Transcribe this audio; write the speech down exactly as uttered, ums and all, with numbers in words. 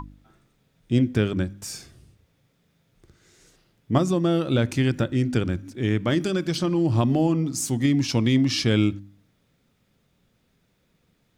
אינטרנט. מה זה אומר להכיר את האינטרנט? באינטרנט יש לנו המון סוגים שונים של